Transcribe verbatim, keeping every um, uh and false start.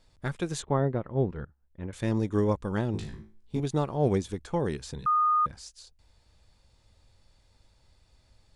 After the squire got older, and a family grew up around him, he was not always victorious in his tests.